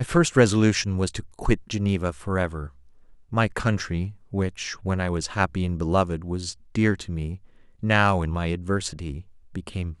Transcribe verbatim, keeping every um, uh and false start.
My first resolution was to quit Geneva forever. My country, which, when I was happy and beloved, was dear to me, now in my adversity became